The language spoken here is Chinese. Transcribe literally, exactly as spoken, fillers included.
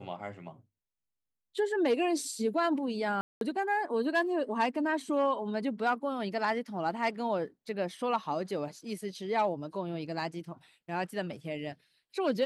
吗？还是什么？就是每个人习惯不一样。我就跟他，我就干脆我还跟他说，我们就不要共用一个垃圾桶了。他还跟我这个说了好久，意思是要我们共用一个垃圾桶，然后记得每天扔。是我觉